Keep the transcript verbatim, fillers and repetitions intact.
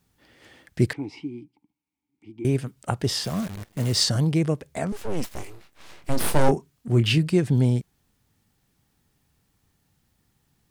because he he gave up his son, and his son gave up everything. And so, would you give me